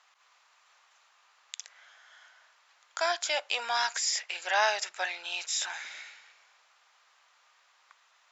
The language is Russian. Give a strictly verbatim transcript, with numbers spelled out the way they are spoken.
катя и макс играют в больницу